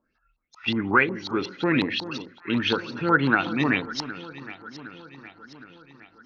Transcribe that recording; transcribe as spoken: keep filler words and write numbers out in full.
The race was finished in just thirty-nine minutes.